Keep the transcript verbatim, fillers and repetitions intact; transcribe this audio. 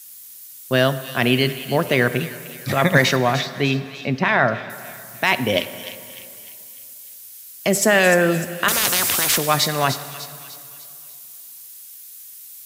Well, I needed more therapy, so I pressure washed the entire back deck. And so I'm out there pressure washing like